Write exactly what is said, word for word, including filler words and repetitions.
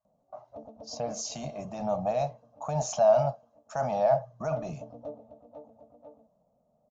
Celle-ci est dénommée Queensland Premier Rugby.